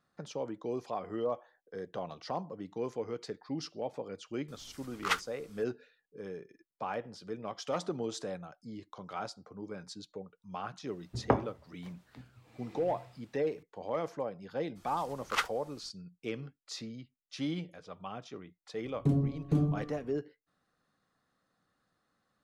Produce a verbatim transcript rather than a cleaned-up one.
så er vi gået fra at høre øh, Donald Trump, og vi er gået fra at høre Ted Cruz skrue op for retorikken, og så sluttede vi altså af med øh, Bidens vel nok største modstander i kongressen på nuværende tidspunkt, Marjorie Taylor Greene. Hun går i dag på højrefløjen i reglen bare under forkortelsen M T G, altså Marjorie Taylor Greene, og er derved